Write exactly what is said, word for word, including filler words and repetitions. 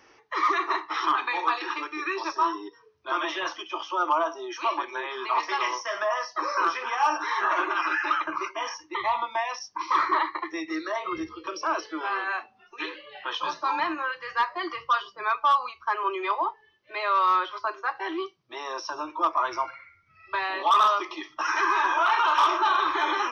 Ah, bah, il fallait préciser, je sais pas. Non, mais est-ce que tu reçois, voilà, des, je sais oui, pas, moi, des, des, des S M S, génial, des, S, des M M S, des, des mails ou des trucs comme ça, est-ce que... Euh, oui, bah, je reçois même euh, des appels, des fois, je sais même pas où ils prennent mon numéro, mais euh, je reçois des appels, oui. Mais euh, ça donne quoi, par exemple? Ben, voilà, je te kiffe. Ouais, ça donne ça.